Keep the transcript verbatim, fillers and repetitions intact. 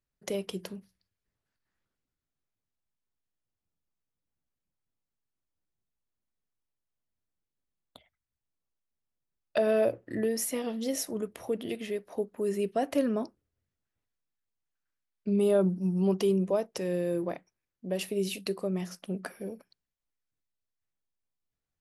tech et tout. Euh, le service ou le produit que je vais proposer, pas tellement, mais euh, monter une boîte, euh, ouais. Bah, je fais des études de commerce, donc euh,